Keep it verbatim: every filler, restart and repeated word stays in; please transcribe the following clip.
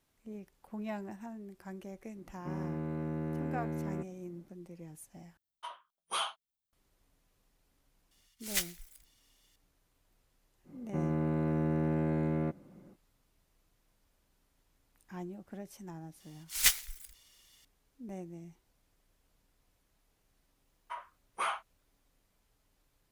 이 공양한 관객은 다 청각장애인 분들이었어요. 네. 네. 아니요, 그렇진 않았어요. 네네.